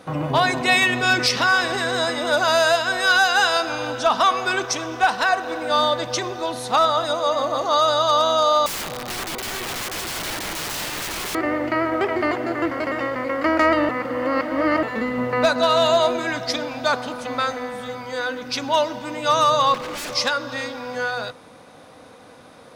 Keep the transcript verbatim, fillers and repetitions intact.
Ay değil mülkem cahan mülkünde her dünyada kim kılsa Beka mülkünde tut menzil kim ol dünya kendine